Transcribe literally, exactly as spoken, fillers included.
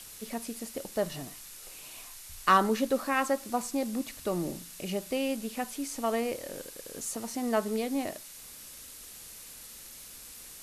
dýchací cesty otevřené. A může docházet vlastně buď k tomu, že ty dýchací svaly se vlastně nadměrně